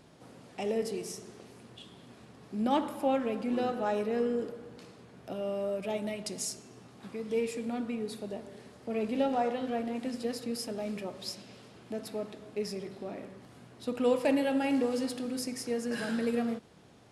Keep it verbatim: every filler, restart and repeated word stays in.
allergies, not for regular viral uh, rhinitis. Okay, they should not be used for that. For regular viral rhinitis, just use saline drops. That's what is required. So chlorpheniramine dose is two to six years is one milligram.